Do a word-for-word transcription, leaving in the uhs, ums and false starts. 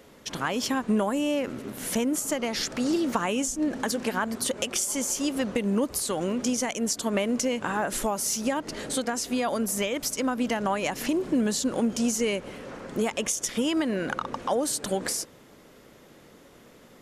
Streicher neue Fenster der Spielweisen, also geradezu exzessive Benutzung dieser Instrumente äh, forciert, sodass wir uns selbst immer wieder neu erfinden müssen, um diese ja, extremen Ausdrucks